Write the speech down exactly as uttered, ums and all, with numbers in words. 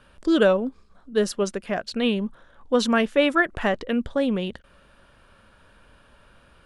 Pluto, this was the cat's name, was my favorite pet and playmate.